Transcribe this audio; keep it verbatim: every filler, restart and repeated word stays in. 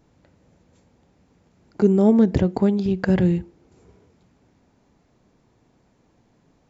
гномы драконьей горы